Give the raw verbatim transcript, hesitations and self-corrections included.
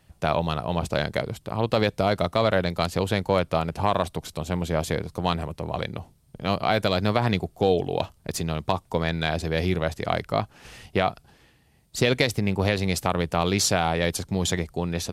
tämä omana, omasta ajankäytöstä. Halutaan viettää aikaa kavereiden kanssa ja usein koetaan, että harrastukset on sellaisia asioita, jotka vanhemmat on valinnut. No, ajatellaan, että ne on vähän niin kuin koulua, että sinne on pakko mennä ja se vie hirveästi aikaa. Ja selkeästi niin kuin Helsingissä tarvitaan lisää ja itse asiassa muissakin kunnissa